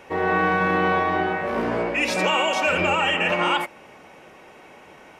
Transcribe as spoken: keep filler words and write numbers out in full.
Ich tausche meinen Haft.